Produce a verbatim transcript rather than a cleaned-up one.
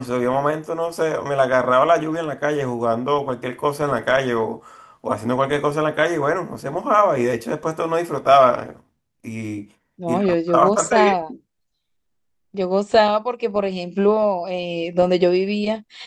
So, de un momento, no sé, me la agarraba la lluvia en la calle, jugando cualquier cosa en la calle o, o haciendo cualquier cosa en la calle, y bueno, no se mojaba y de hecho después todo uno disfrutaba y, y No, la yo, yo pasaba bastante gozaba. bien. Yo gozaba porque, por ejemplo, eh, donde yo vivía